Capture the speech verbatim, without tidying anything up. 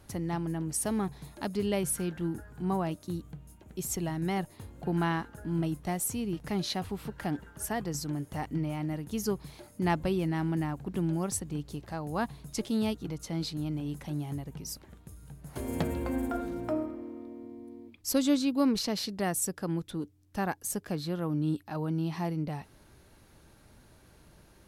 namu na musamman Abdullahi Saidu mawaki Islamer kuma mai tasiri kan shafuffukan sada zumunta na yanar gizo na bayyana mana gudunmuwarsa da yake kawowa cikin yaƙi da canjin yanayi kan yanar gizo. Sojoji goma sha shida suka mutu, tara suka ji rauni a wani harin da